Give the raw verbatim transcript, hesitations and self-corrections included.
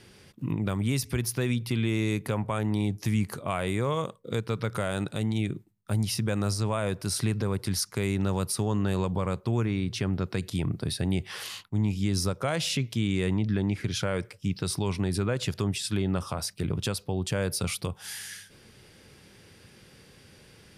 Там есть представители компании Twig точка ай о. Это такая, они, они себя называют исследовательской инновационной лабораторией, чем-то таким. То есть они, у них есть заказчики, и они для них решают какие-то сложные задачи, в том числе и на Haskell. Вот сейчас получается, что